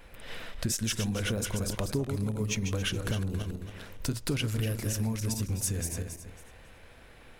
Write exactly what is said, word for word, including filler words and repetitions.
То есть слишком большая скорость потока и много очень больших камней. Тут тоже вряд ли сможешь достигнуть цели.